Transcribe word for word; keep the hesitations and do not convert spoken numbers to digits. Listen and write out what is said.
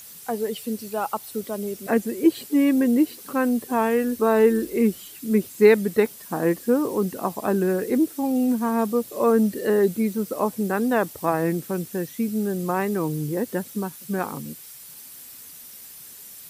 Also ich finde sie da absolut daneben. Also ich nehme nicht dran teil, weil ich mich sehr bedeckt halte und auch alle Impfungen habe. Und äh, dieses Aufeinanderprallen von verschiedenen Meinungen hier, das macht mir Angst.